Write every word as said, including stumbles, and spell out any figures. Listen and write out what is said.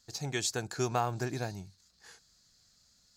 챙겨주던 그 마음들이라니.